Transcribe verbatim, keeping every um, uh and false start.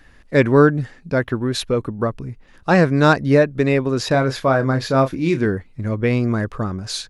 Edward, Doctor Bruce spoke abruptly, I have not yet been able to satisfy myself either in obeying my promise.